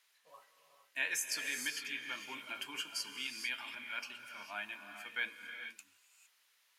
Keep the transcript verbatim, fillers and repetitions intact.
Er ist zudem Mitglied beim Bund Naturschutz sowie in mehreren örtlichen Vereinen und Verbänden.